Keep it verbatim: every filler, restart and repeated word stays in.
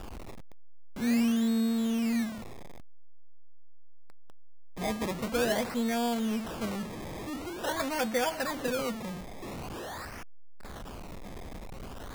Mm... Ay, pero ¿qué te voy a decir? No, mijo. Ah, no, te vas a hacer loco.